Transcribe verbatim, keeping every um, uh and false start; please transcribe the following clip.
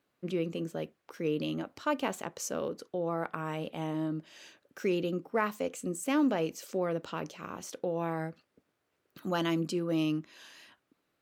I'm doing things like creating podcast episodes, or I am creating graphics and sound bites for the podcast, or when I'm doing